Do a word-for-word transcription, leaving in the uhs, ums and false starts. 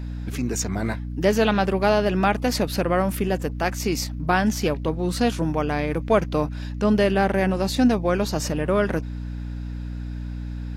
el fin de semana. Desde la madrugada del martes se observaron filas de taxis, vans y autobuses rumbo al aeropuerto, donde la reanudación de vuelos aceleró el retorno